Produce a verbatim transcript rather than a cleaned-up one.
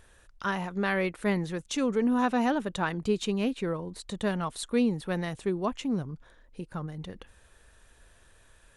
I have married friends with children who have a hell of a time teaching eight-year-olds to turn off screens when they're through watching them, he commented.